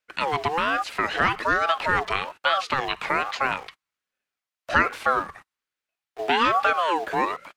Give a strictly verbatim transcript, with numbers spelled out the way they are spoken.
and the demands for high-quality content based on the current trend. Part four. B M W Group